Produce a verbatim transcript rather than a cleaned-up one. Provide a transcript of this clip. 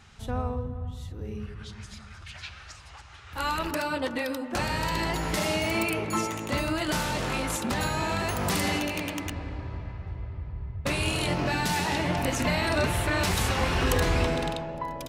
So sweet. I'm gonna do bad things, do it like it's nothing. Being bad has never felt so good.